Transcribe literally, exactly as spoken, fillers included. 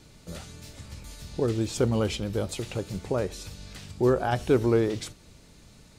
where these simulation events are taking place. We're actively